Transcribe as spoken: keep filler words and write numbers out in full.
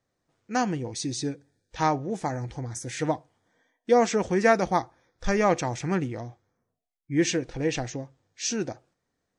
那么有信心，他无法让托马斯失望。要是回家的话，他要找什么理由？于是特蕾莎说，是的。